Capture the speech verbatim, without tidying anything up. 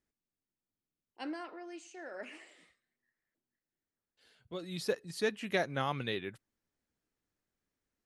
I'm not really sure. Well, you said you said you got nominated.